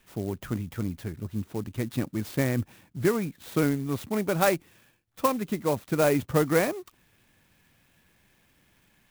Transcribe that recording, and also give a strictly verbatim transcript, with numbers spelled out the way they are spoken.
for twenty twenty-two. Looking forward to catching up with Sam very soon this morning. But hey, time to kick off today's program.